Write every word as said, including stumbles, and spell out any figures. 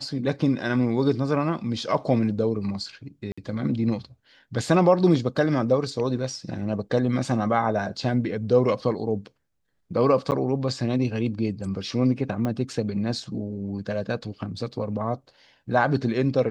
لكن انا من وجهة نظري انا مش اقوى من الدوري المصري، إيه تمام، دي نقطة. بس انا برضو مش بتكلم عن الدوري السعودي بس، يعني انا بتكلم مثلا بقى على تشامبي دوري ابطال اوروبا. دوري ابطال اوروبا السنه دي غريب جدا، برشلونه دي كانت عماله تكسب الناس وثلاثات وخمسات واربعات، لعبت الانتر